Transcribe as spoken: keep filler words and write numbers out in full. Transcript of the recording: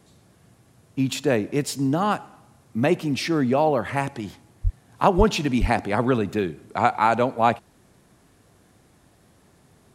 each day. It's not making sure y'all are happy. I want you to be happy. I really do. I, I don't like